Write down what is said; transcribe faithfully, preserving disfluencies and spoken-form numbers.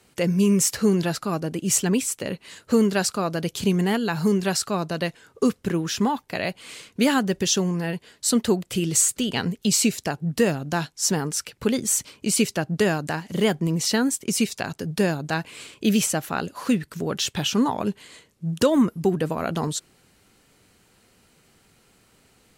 Det är minst hundra skadade islamister, hundra skadade kriminella, hundra skadade upprorsmakare. Vi hade personer som tog till sten i syfte att döda svensk polis, i syfte att döda räddningstjänst, i syfte att döda i vissa fall sjukvårdspersonal. De borde vara de som